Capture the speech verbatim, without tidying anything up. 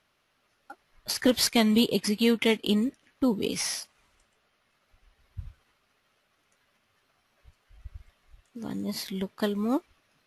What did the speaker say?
scripts can be executed in two ways. One is local mode